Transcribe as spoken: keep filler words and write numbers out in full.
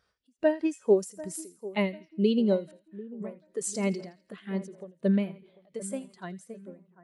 He spurred his horse in pursuit, and, leaning over, read the standard at the hands of one of the men, at the same time saying,